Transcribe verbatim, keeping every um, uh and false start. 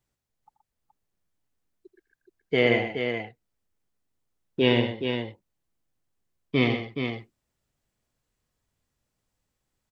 예, 예, 예, 예, 예, 예.